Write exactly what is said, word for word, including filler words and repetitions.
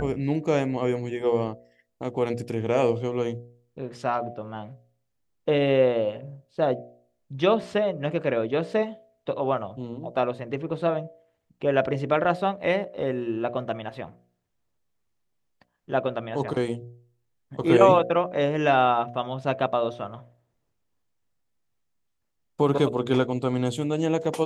Porque nunca hemos, habíamos llegado a, a cuarenta y tres grados, ¿qué hablo ahí? Exacto, man. Eh, o sea, yo sé, no es que creo, yo sé, to- o bueno, Ujú. hasta los científicos saben que la principal razón es el- la contaminación. La Ok, contaminación. ok. Y lo otro es la famosa capa de ozono. ¿Por qué? Porque la contaminación daña la capa